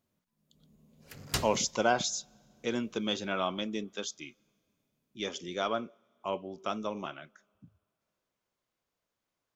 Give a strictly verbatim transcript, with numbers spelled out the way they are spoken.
Els trasts eren també generalment d'intestí i es lligaven al voltant del mànec.